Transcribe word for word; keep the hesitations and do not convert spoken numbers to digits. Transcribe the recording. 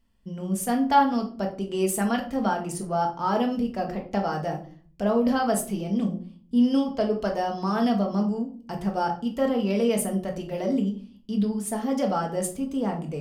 ನ್ನು ಸಂತಾನೋತ್ಪತ್ತಿಗೆ ಸಮರ್ಥವಾಗಿಸುವ ಆರಂಭಿಕ ಘಟ್ಟವಾದ ಪ್ರೌಢಾವಸ್ಥೆಯನ್ನು ಇನ್ನೂ ತಲುಪದ ಮಾನವ ಮಗು ಅಥವಾ ಇತರ ಎಳೆಯ ಸಂತತಿಗಳಲ್ಲಿ ಇದು ಸಹಜವಾದ ಸ್ಥಿತಿಯಾಗಿದೆ.